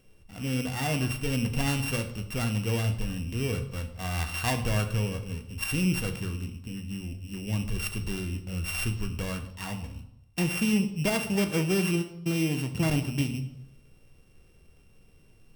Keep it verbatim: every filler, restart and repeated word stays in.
I mean, I understand the concept of trying to go out there and do it, but uh, how dark, it, it seems like you're, you you you want this to be a super dark album. And see, that's what originally it was planned to be.